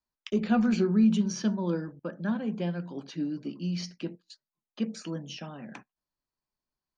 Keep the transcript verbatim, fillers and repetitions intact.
It covers a region similar but not identical to the East Gippsland Shire.